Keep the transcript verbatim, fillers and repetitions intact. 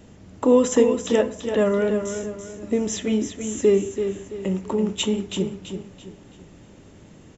Koh Seng Kiat Terence, Lim Swee Say, and Kum Chee Kin.